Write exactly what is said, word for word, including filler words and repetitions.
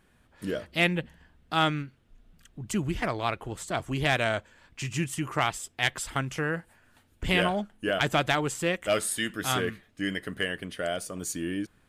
Yeah. And, um, dude, we had a lot of cool stuff. We had a Jujutsu Cross X Hunter panel. Yeah, yeah. I thought that was sick. That was super sick, um, doing the compare and contrast on the series.